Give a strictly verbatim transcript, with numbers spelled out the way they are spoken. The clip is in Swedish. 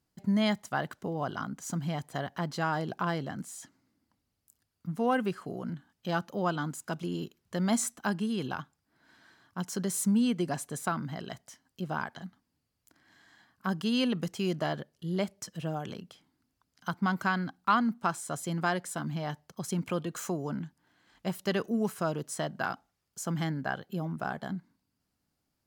ett nätverk på Åland som heter Agile Islands. Vår vision är att Åland ska bli det mest agila, alltså det smidigaste samhället i världen. Agil betyder lättrörlig. Att man kan anpassa sin verksamhet och sin produktion efter det oförutsedda som händer i omvärlden.